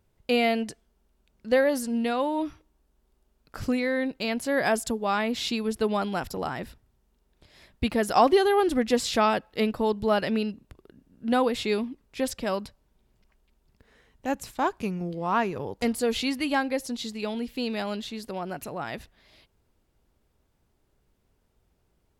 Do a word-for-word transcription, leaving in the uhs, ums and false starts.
And there is no clear answer as to why she was the one left alive. Because all the other ones were just shot in cold blood. I mean, no issue. Just killed. That's fucking wild. And so she's the youngest and she's the only female and she's the one that's alive.